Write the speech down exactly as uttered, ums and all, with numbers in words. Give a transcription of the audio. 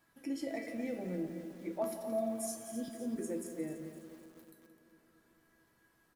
Schriftliche Erklärungen, die oftmals nicht umgesetzt werden.